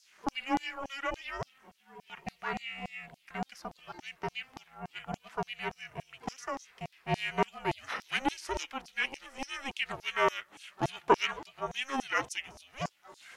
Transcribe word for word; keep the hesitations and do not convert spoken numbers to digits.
por mi padre, creo que son como también por el grupo familiar de, de mi casa, así que en algo me ayuda. Bueno, esa es la oportunidad que nos viene de que nos van a pues, pagar un poco menos de la alza que subió.